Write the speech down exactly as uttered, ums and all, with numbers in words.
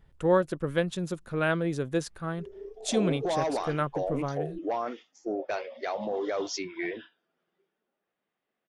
Towards the preventions of calamities of this kind, too many checks cannot be provided.